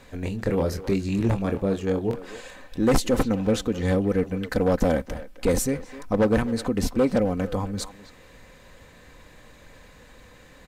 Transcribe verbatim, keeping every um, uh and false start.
नहीं करवा सकते। यील्ड हमारे पास जो है वो लिस्ट ऑफ नंबर्स को जो है वो रिटर्न करवाता रहता है। कैसे? अब अगर हम इसको डिस्प्ले करवाना है तो हम इसको